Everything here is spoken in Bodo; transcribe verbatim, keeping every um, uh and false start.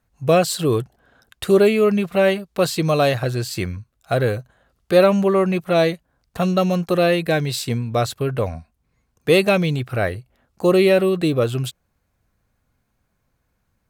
बास रुट, थुरैयूरनिफ्राय पचीमलाई हाजोसिम आरो पेरम्बलूरनिफ्राय थन्डामन्तुरई गामिसिम बासफोर दं। बे गामिनिफ्राय करैयारू दैबाज्रुमसिम।